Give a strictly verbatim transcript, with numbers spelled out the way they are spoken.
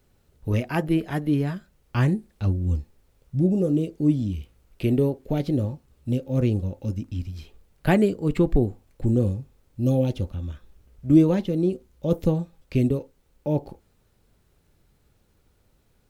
We adhi adhiya an awuon. Bugno ne oyie kendo kwachno ne oringo odhi ir ji. Kane ochopo kuno, nowacho kama: Dwe wacho ni otho kendo ok